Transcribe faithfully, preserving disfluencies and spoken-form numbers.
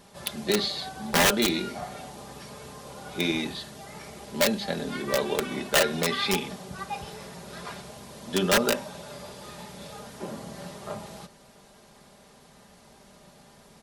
This body is mentioned in the Bhagavad Gita as machine. Do you know that?